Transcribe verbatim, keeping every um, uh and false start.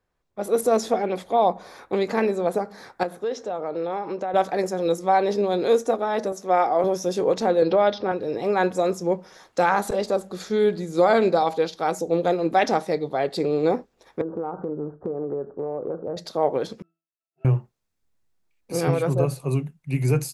Was ist das für eine Frau? Und wie kann die sowas sagen? Als Richterin, ne? Und da läuft einiges falsch. Und das war nicht nur in Österreich, das war auch durch solche Urteile in Deutschland, in England, sonst wo. Da hast du echt das Gefühl, die sollen da auf der Straße rumrennen und weiter vergewaltigen, ne? Wenn es nach dem System geht. So, das ist echt traurig. Ja, ist Ja, ja aber nicht das nur ist. das. Also die Gesetze